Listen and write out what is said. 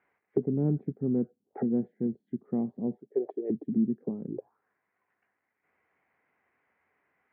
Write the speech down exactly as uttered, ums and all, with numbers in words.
The demand to permit pedestrians to cross also continued to be declined.